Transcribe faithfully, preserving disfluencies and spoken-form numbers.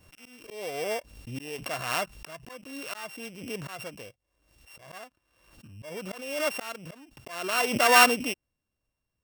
ये एकः कपटी आसीत् इति भासते। सः बहुधनेन सार्धं पलायितवान् इति।